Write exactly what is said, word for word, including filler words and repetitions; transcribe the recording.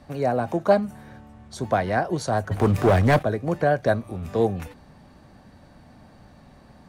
ia lakukan supaya usaha kebun buahnya balik modal dan untung.